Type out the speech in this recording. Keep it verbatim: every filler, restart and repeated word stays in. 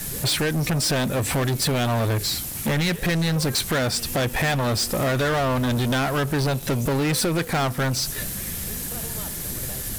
Written consent of forty-two Analytics. Any opinions expressed by panelists are their own and do not represent the beliefs of the conference